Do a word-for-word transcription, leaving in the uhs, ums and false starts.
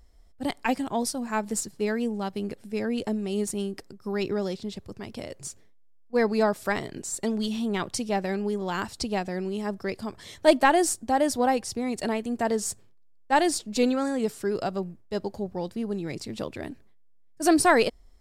But I can also have this very loving, very amazing, great relationship with my kids where we are friends and we hang out together and we laugh together and we have great com- like that is that is what I experience. And I think that is that is genuinely the fruit of a biblical worldview when you raise your children. Because I'm sorry,